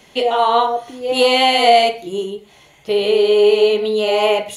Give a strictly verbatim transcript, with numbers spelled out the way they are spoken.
Opieki Ty mnie